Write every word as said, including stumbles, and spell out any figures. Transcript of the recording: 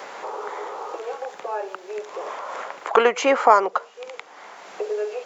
включи фанк